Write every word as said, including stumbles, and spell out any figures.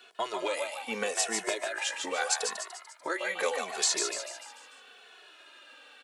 On the way, he met three beggars who asked him, "Where are you going, Vasily?"